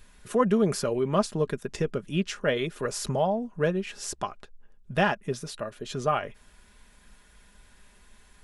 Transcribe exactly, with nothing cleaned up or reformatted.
Before doing so, we must look at the tip of each ray for a small reddish spot. That is the starfish's eye.